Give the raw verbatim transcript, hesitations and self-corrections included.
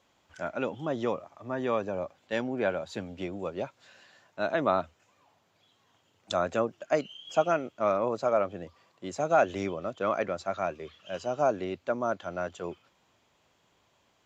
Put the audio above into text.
အဲ့လိုအမှတ်ရော့တာအမှတ်ရော့ကြတော့တဲမှုတွေကတော့အဆင်မပြေဘူးပါဗျာအဲအဲ့မှာဒါကျွန်တော်အဲ့စားကဟိုစားကတော့ဖြစ်နေဒီစားကလေးပေါ့နော်ကျွန်တော်အဲ့တော့စားကလေးအဲစားကလေးတမဌာနချုပ်